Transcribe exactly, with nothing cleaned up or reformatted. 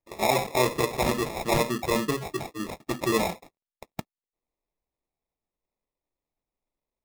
Aufhalter des Grabes am besten ist, bitte.